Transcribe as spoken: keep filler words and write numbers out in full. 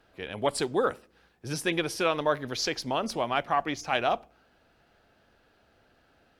Okay, and what's it worth? Is this thing going to sit on the market for six months while my property's tied up?